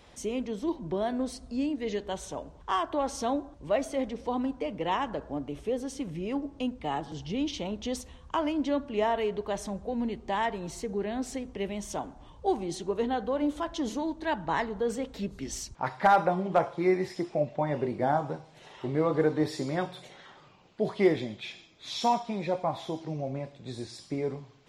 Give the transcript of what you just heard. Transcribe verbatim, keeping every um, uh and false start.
incêndios urbanos e em vegetação. A atuação vai ser de forma integrada com a Defesa Civil em casos de enchentes, além de ampliar a educação comunitária em segurança e prevenção. O vice-governador enfatizou o trabalho das equipes. A cada um daqueles que compõem a brigada, o meu agradecimento, porque, gente, só quem já passou por um momento de desespero